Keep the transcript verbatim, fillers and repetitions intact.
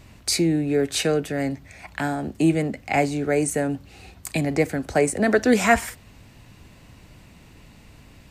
to your children, um, even as you raise them in a different place. And number three, have